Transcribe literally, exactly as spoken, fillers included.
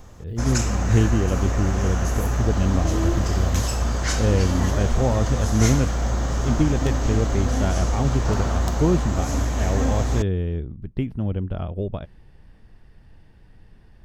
ikke heldig, eller hvis du, eller hvis du kigger den anden vej. Øhm, og jeg tror også, at nogle af, en del af den playerbase, der er bounty på det, og gået sin vej, er jo også øh, dels nogle af dem, der råber